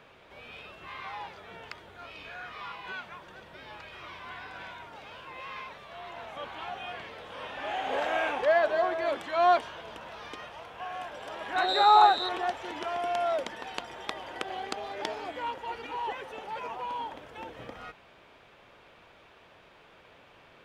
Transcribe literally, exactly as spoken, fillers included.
Yeah, there we go, Josh. Good, Josh.